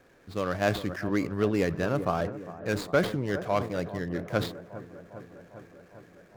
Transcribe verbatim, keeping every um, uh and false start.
business owner has to create and really identify, and especially when you're talking like you're in your customer